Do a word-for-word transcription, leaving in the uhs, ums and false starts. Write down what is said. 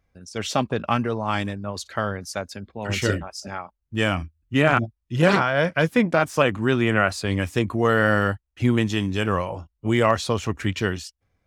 There's something underlying in those currents that's influencing sure. us now. Yeah. Yeah. Yeah. I, I think that's like really interesting. I think we're humans in general. We are social creatures.